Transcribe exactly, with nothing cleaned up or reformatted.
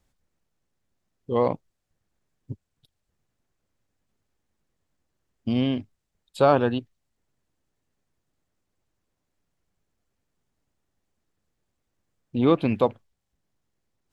اه. امم سهلة دي. نيوتن طبعا.